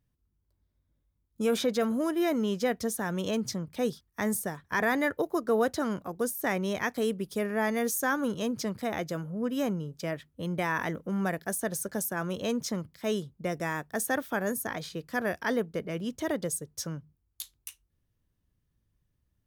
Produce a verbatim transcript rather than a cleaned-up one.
Yaushe Jamhuriyar Nijar ta sami 'yancin kai? Amsa: a ranar uku ga watan Agusta ne aka yi bikin ranar samun 'yancin kai a Jamhuriyar Nijar, inda al'ummar ƙasar suka samu 'yancin kai daga ƙasar Faransa a shekarar alif da ɗari tara da sittin.